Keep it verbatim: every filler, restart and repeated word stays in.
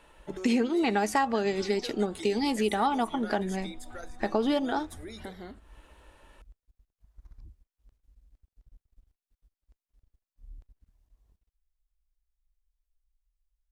Nổi tiếng để nói xa vời về chuyện nổi tiếng hay gì đó, nó còn cần phải, phải có duyên nữa. Uh-huh.